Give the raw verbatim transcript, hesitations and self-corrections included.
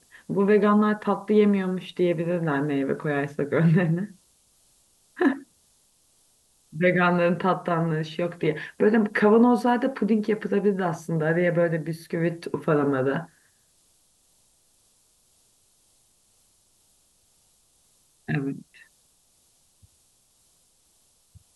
Bu veganlar tatlı yemiyormuş diyebilirler meyve koyarsak önlerine. Veganların tatlı anlayışı yok diye. Böyle kavanozlarda puding yapılabilir aslında. Araya böyle bisküvit ufalamadı. Evet.